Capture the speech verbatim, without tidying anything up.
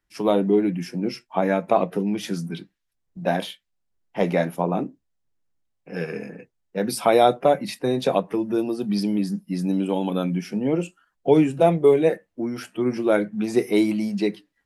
Sular böyle düşünür. Hayata atılmışızdır der Hegel falan. Ee, ya biz hayata içten içe atıldığımızı bizim iz, iznimiz olmadan düşünüyoruz. O yüzden böyle uyuşturucular bizi eğleyecek,